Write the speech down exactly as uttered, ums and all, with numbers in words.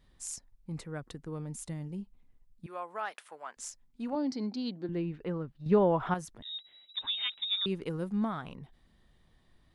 interrupted the woman sternly. You are right for once. You won't indeed believe ill of your husband. You won't believe ill of mine.